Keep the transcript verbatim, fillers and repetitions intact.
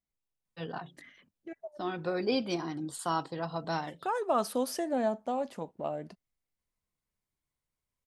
Sonra böyleydi yani, misafire haber. Galiba sosyal hayat daha çok vardı.